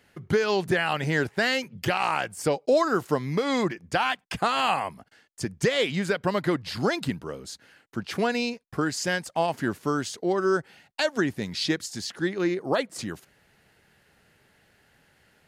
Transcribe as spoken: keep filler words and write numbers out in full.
bill down here. Thank God. So order from mood dot com today. Use that promo code Drinking Bros for twenty percent off your first order. Everything ships discreetly right to your